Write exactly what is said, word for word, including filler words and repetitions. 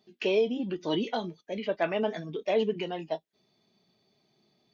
الكاري بطريقة مختلفة تمامًا، أنا ما دُقتهاش بالجمال ده.